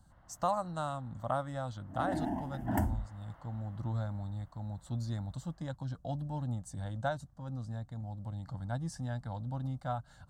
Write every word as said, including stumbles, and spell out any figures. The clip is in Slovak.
Stále nám vravia, že daj zodpovednosť niekomu druhému, niekomu cudziemu. To sú tí akože odborníci, hej, daj zodpovednosť nejakému odborníkovi. Nájdi si nejakého odborníka a